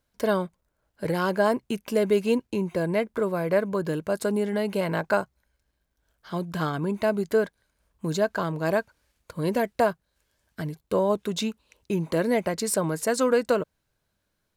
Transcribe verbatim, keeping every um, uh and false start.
पात्रांव, रागान इतले बेगीन इंटरनॅट प्रोव्हायडर बदलपाचो निर्णय घेनाका. हांव धा मिण्टां भितर म्हज्या कामगाराक थंय धाडटां आनी तो तुजी इंटरनॅटाची समस्या सोडयतलो.